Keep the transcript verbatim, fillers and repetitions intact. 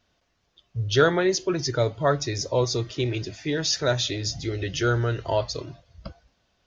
Germany's political parties also came into fierce clashes during the German Autumn.